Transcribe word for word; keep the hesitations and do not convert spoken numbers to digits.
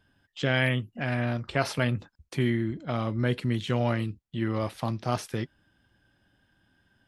Jane and Kathleen, to uh, make me join your fantastic